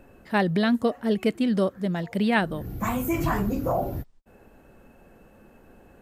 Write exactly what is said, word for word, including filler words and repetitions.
Hal Blanco, al que tildó de malcriado. Parece changuito.